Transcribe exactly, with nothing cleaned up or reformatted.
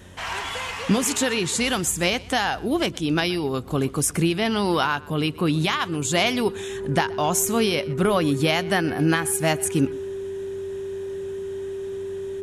Muzičari širom sveta uvek imaju koliko skrivenu, a koliko i javnu želju da osvoje broj jedan na svetskim